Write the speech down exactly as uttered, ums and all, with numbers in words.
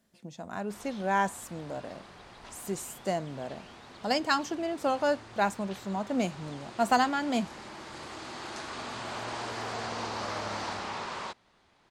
میشم. عروسی رسم داره، سیستم داره. حالا این تموم شد، میریم سراغ رسم و رسومات مهمونی. مثلا من مه